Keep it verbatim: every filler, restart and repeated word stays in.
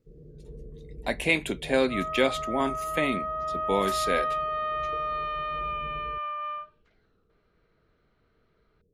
"I came to tell you just one thing," the boy said.